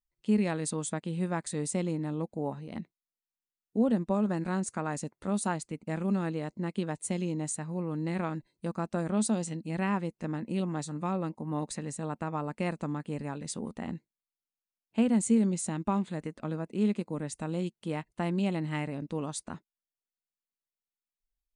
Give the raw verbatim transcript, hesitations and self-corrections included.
Kirjallisuusväki hyväksyi Célineen lukuohjeen. Uuden polven ranskalaiset prosaistit ja runoilijat näkivät Célineessä hullun neron, joka toi rosoisen ja räävittömän ilmaisun vallankumouksellisella tavalla kertomakirjallisuuteen. Heidän silmissään pamfletit olivat ilkikurista leikkiä tai mielenhäiriön tulosta.